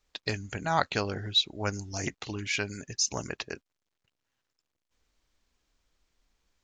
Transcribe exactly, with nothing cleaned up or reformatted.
in binoculars when light pollution is limited.